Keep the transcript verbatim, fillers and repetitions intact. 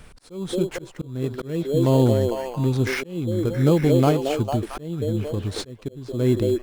So Sir Tristram made great moan, and was ashamed that noble knight should defame him for the sake of his lady.